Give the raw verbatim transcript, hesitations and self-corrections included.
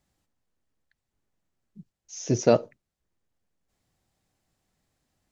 C'est ça.